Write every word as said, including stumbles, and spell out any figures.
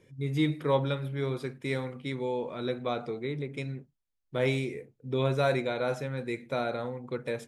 निजी प्रॉब्लम्स भी हो सकती है उनकी, वो अलग बात हो गई, लेकिन भाई दो हज़ार ग्यारह से मैं देखता आ रहा हूँ उनको टेस्ट